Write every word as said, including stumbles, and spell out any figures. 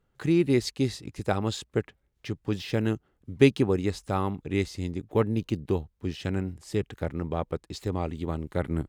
کھری ریسہِ کِس اختتامَس پٮ۪ٹھ چھِ پوزیشنہٕ بیٛکہِ ؤریَس تام ریسہِ ہٕنٛدِ گۄڈٕنِکہِ دۄہ پوزیشنَن سیٹ کرنہٕ باپتھ استعمال یِوان کرنہٕ۔